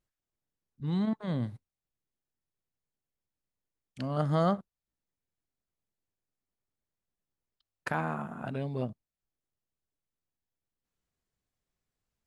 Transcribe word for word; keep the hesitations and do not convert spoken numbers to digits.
Hum, aham. Caramba.